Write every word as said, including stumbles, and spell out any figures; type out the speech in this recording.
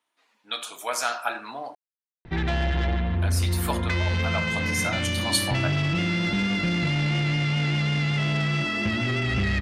Notre voisin allemand incite fortement à l'apprentissage transfrontalier.